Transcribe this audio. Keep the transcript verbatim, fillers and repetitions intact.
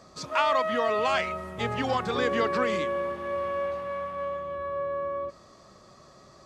out of your life if you want to live your dream.